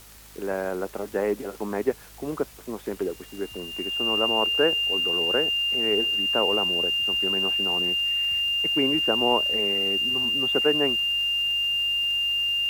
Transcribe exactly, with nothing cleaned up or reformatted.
la, la tragedia, la commedia, comunque partono sempre da questi due punti, che sono la morte o il dolore e la vita o l'amore, che sono più o meno sinonimi. E quindi diciamo eh, non, non saprei neanche